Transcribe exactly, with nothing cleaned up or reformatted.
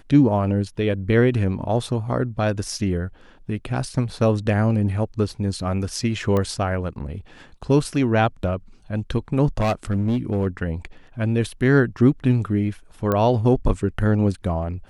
due honors, they had buried him also hard by the seer. They cast themselves down in helplessness on the seashore silently, closely wrapped up, and took no thought for meat or drink, and their spirit drooped in grief, for all hope of return was gone.